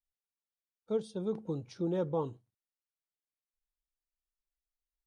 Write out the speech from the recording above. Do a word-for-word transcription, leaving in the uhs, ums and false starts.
Pir siwik bûn çûne ban